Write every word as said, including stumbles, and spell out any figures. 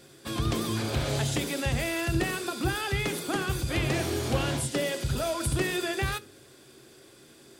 I'm shaking the hand and my blood is pumping. One step closer than I.